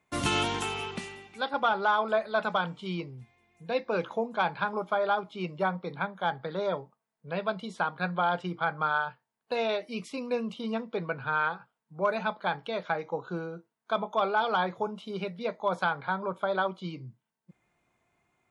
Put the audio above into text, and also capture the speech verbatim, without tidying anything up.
รัฐบาลลาวและรัฐบาลจีนได้เปิดโครงการทางรถไฟลาวจีนอย่างเป็นทางการไปแล้วในวันที่สามธันวาคมที่ผ่านมาแต่อีกสิ่งหนึ่งที่ยังเป็นปัญหาบ่ได้รับการแก้ไขก็คือกรรมกรลาวหลายคนที่เฮ็ดเวียกก่อสร้างทางรถไฟลาวจีน